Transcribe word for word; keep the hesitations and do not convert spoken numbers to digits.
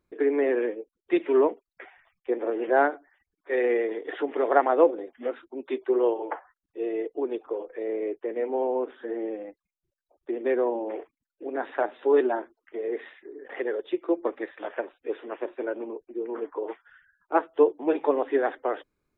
el primer título, que en realidad eh, es un programa doble, no es un título eh, único. Eh, tenemos eh, primero una zarzuela que es género chico, porque es, la, es una zarzuela de un único acto, muy conocidas por